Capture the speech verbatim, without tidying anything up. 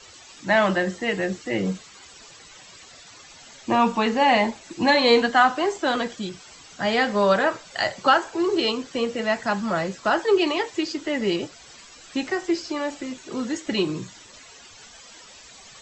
Não, deve ser, deve ser. Não, pois é. Não, e ainda tava pensando aqui. Aí agora, é, quase ninguém tem T V a cabo mais. Quase ninguém nem assiste T V. Fica assistindo esses, os streamings.